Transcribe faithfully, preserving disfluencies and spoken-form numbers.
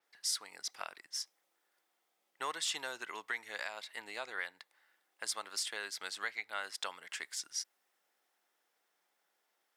swingers parties. Nor does she know that it will bring her out in the other end as one of Australia's most recognised dominatrixes.